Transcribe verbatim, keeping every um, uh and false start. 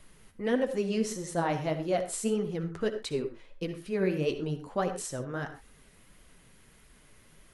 None of the uses I have yet seen him put to infuriate me quite so much.